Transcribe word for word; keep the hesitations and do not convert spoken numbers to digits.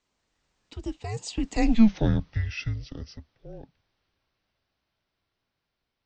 To the fans, we thank you for your patience and support.